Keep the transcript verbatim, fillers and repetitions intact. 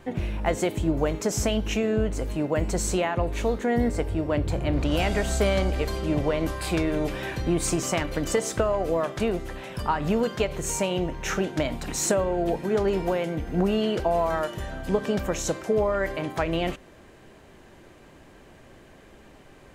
As if you went to Saint Jude's, if you went to Seattle Children's, if you went to M D Anderson, if you went to U C San Francisco or Duke, uh, you would get the same treatment. So really, when we are looking for support and financial